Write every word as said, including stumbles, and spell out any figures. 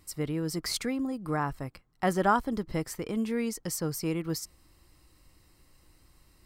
This video is extremely graphic, as it often depicts the injuries associated with